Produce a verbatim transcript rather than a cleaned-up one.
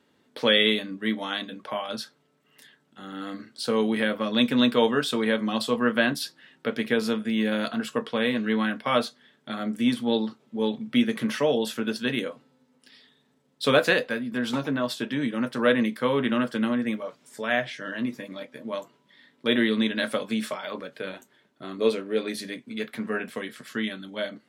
play and rewind and pause. Um, so we have uh, link and link over, so we have mouse over events, but because of the uh, underscore play and rewind and pause, um, these will, will be the controls for this video. So that's it. That, there's nothing else to do. You don't have to write any code. You don't have to know anything about Flash or anything like that. Well, later you'll need an F L V file, but uh, um, those are real easy to get converted for you for free on the web.